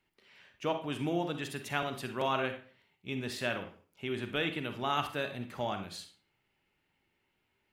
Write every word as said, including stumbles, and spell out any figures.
Jock was more than just a talented rider in the saddle. He was a beacon of laughter and kindness.